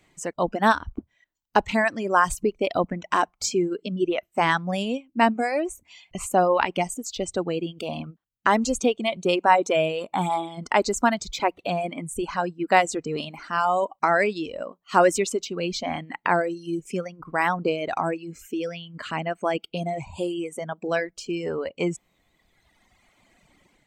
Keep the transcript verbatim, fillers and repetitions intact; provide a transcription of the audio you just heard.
to open up. Apparently last week they opened up to immediate family members. So I guess it's just a waiting game. I'm just taking it day by day, and I just wanted to check in and see how you guys are doing. How are you? How is your situation? Are you feeling grounded? Are you feeling kind of like in a haze, in a blur too? Is